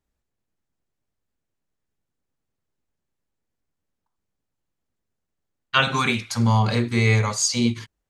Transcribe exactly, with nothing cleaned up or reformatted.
Algoritmo, è vero, sì.